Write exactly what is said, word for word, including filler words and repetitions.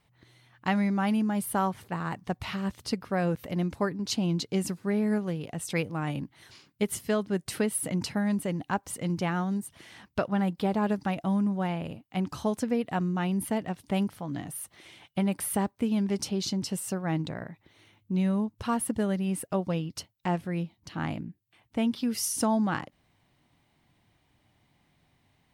I'm reminding myself that the path to growth and important change is rarely a straight line. It's filled with twists and turns and ups and downs. But when I get out of my own way and cultivate a mindset of thankfulness and accept the invitation to surrender, new possibilities await every time. Thank you so much.